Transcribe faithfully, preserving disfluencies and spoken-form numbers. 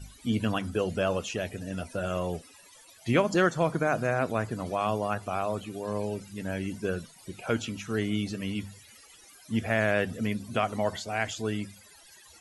even like Bill Belichick in the N F L. Do y'all ever talk about that, like in the wildlife biology world? You know, the the coaching trees. I mean, you've, you've had, I mean, Doctor Marcus Lashley